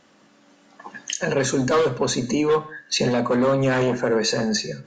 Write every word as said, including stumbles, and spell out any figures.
El resultado es positivo si en la colonia hay efervescencia.